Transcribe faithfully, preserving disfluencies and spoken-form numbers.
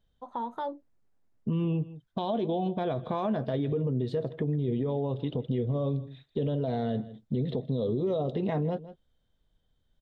Có khó không? Ừm, khó thì cũng không phải là khó nè, tại vì bên mình thì sẽ tập trung nhiều vô kỹ thuật nhiều hơn, cho nên là những cái thuật ngữ ờ, tiếng Anh á